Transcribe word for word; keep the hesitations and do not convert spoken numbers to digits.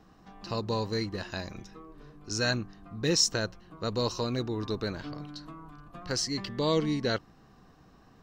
تا با وی دهند. زن بستد و با خانه برد و بنهاد. پس یک باری در